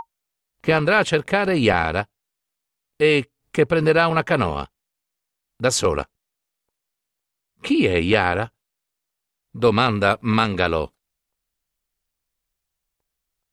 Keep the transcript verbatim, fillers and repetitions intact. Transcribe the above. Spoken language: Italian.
che andrà a cercare Yara e che prenderà una canoa, da sola. Chi è Yara? Domanda Mangalò.